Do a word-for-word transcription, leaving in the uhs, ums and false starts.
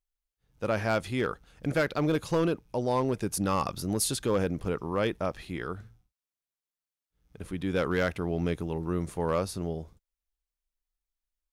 that I have here. In fact, I'm going to clone it along with its knobs, and let's just go ahead and put it right up here. And if we do that, Reactor will make a little room for us, and we'll